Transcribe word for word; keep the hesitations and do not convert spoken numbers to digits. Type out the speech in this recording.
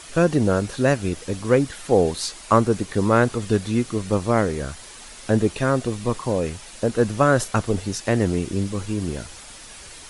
Ferdinand levied a great force under the command of the Duke of Bavaria and the Count of Bucquoy, and advanced upon his enemy in Bohemia.